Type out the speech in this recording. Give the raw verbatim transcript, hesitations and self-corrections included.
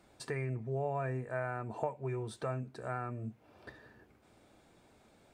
understand why um, Hot Wheels don't um,